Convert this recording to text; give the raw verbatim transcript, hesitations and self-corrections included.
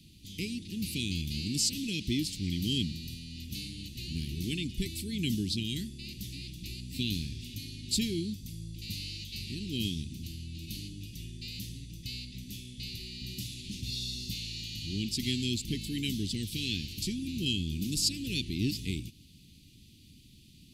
eight, and five, and the sum it up is twenty-one. Now your winning pick three numbers are five, two, and one. Once again, those pick three numbers are five, two, and one, and the sum it up is eight.